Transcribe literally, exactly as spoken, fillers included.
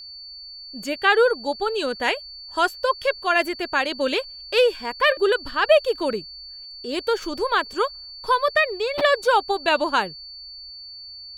যে কারুর গোপনীয়তায় হস্তক্ষেপ করা যেতে পারে বলে এই হ্যাকারগুলো ভাবে কী করে? এ তো শুধুমাত্র ক্ষমতার নির্লজ্জ অপব্যবহার!